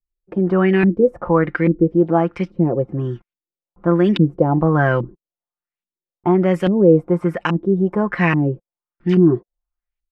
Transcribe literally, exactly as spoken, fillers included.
You can join our Discord group if you'd like to chat with me. The link is down below. And as always, this is Akihiko Kai. Mwah.